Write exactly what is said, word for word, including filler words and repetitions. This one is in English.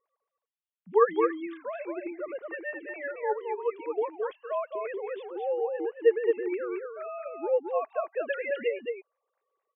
Were you, you trying to become a Simsippear, or were you looking more for Sprocky and useful in the Simsippear uh, Roblox stuff? Because that is easy.